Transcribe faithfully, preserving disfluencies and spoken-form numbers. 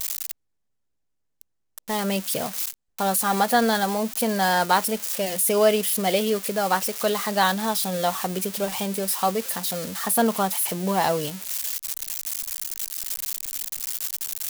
فاهماكِ آه. خلاص عامةً أنا ممكن أبعت لِك صوري في ملاهي وكده وأبعت لِك كل حاجة عنها عشان لو حبيتِ تروحي أنتِ وصحابِك عشان حاسة إنكم هتحبوها أوي يعني.